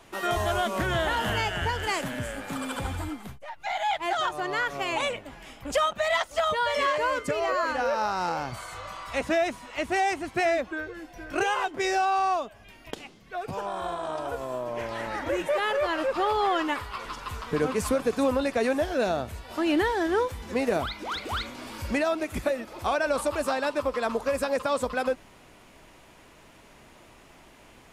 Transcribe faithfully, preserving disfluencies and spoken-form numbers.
Togren, Togren. El personaje. ¡Chópera, chópera! ¡Chóperas! Ese es, ese es este. ¡Rápido! Oh. Ricardo Arjona. Pero qué suerte tuvo, no le cayó nada. Oye, nada, ¿no? Mira. Mira dónde cae. Ahora los hombres adelante porque las mujeres han estado soplando.